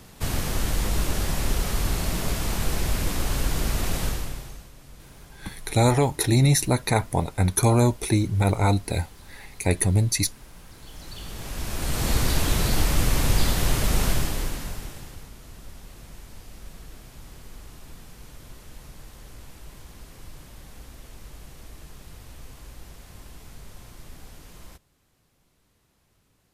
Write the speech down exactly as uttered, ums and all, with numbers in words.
Klaro klinis la kapon ankoraŭ pli malalte kaj komencis